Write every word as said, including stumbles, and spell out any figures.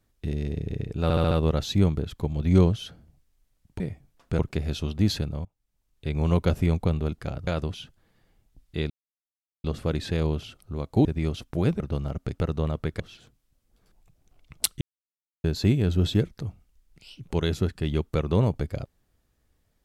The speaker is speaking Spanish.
eh, la adoración, ¿ves? Como Dios, porque Jesús dice, ¿no? En una ocasión cuando el pecados, el, los fariseos lo acusan, Dios puede perdonar, perdona pecados. Y, eh, sí, eso es cierto. Por eso es que yo perdono pecados.